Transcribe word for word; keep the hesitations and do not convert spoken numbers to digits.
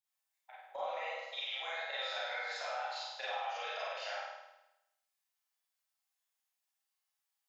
Actualment hi viuen els darrers restaurants de la Masó de Toixa.